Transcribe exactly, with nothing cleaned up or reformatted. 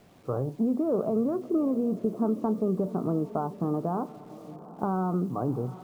Right. You do, and your community becomes something different when you foster and adopt. Um, Mine did.